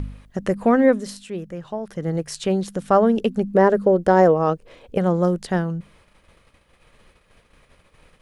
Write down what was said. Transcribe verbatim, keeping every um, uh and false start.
At the corner of the street, they halted and exchanged the following enigmatical dialogue in a low tone.